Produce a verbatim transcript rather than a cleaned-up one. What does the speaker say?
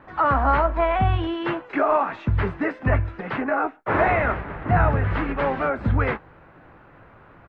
Uh-huh, hey! Gosh, is this neck thick enough? Bam! Now it's Evil versus Wick.